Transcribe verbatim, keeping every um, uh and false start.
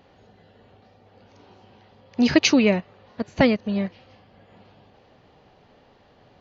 Не хочу я! Отстань от меня!